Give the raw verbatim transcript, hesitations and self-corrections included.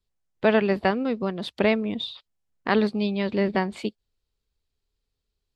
pero les dan muy buenos premios. A los niños les dan sí.